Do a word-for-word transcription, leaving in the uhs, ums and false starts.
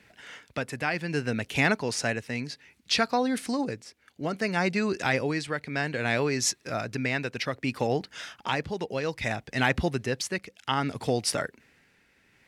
But to dive into the mechanical side of things, check all your fluids. One thing I do, I always recommend, and I always uh, demand that the truck be cold. I pull the oil cap and I pull the dipstick on a cold start.